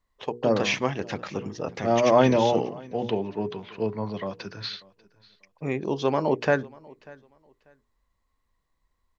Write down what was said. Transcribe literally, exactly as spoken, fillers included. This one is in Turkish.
Toplu Tamam. taşımayla takılırım zaten Ha, küçük aynen diyorsan. o o da olur, o da olur. Ona da rahat eder. E, o zaman otel